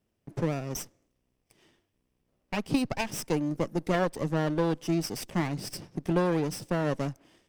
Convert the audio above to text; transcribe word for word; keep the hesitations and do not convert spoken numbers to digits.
prayers. I keep asking that the God of our Lord Jesus Christ, the glorious Father,